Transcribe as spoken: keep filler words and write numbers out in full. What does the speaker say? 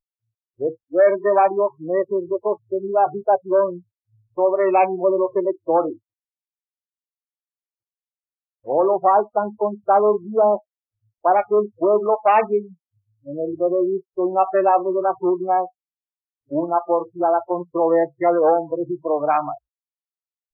después de varios meses de sostenida agitación sobre el ánimo de los electores. Solo faltan contados días para que el pueblo falle en el veredicto inapelable de las urnas una porfiada controversia de hombres y programas.